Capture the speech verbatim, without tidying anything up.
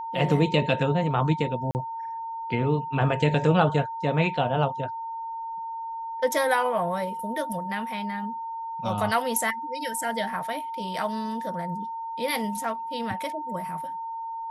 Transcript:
Ê, tôi biết chơi cờ tướng đó, nhưng mà không biết chơi cờ vua. Kiểu mà mà chơi cờ tướng lâu chưa, chơi mấy cái cờ đó lâu chưa? Tôi chơi lâu rồi, cũng được một năm hai năm. Ủa, còn Ờ, ông thì sao? Ví dụ sau giờ học ấy thì ông thường làm gì? Ý là sau khi mà kết thúc buổi học ấy.